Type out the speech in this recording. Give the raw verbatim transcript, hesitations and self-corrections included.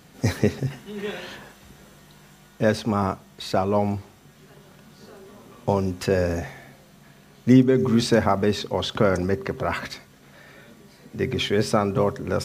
Erstmal Shalom und äh, liebe Grüße habe ich aus Köln mitgebracht. Die Geschwister dort